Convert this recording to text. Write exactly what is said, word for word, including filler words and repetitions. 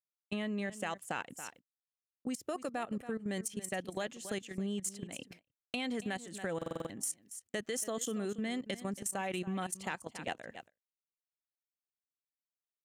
and near South Sides. We spoke about improvements he said the legislature needs to make, and his message for Lillians, that this social movement is one society must tackle together.